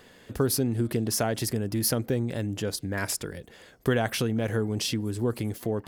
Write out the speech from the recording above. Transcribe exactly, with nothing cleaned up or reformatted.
A person who can decide she's going to do something and just master it. Britt actually met her when she was working for